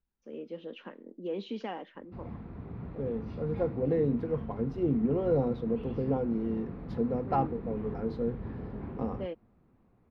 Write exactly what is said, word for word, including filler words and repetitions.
所以就是传延续下来传统。对，但是在国内，你这个环境、舆论啊，什么都会让你承担大部分的男生啊。对。